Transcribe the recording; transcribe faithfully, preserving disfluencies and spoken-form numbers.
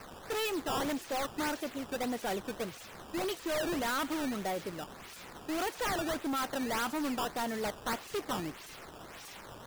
ഇത്രയും കാലം സ്റ്റോക്ക് മാർക്കറ്റിൽ കിടന്ന് കളിച്ചിട്ടും എനിക്ക് ഒരു ലാഭവും ഉണ്ടായിട്ടില്ല. കുറച്ചാളുകൾക്ക് മാത്രം ലാഭമുണ്ടാക്കാനുള്ള തട്ടിപ്പാണ്.